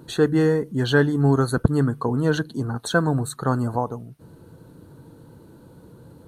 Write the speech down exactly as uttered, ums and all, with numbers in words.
siebie, jeżeli mu rozepniemy kołnierzyk i natrzemy mu skronie wodą.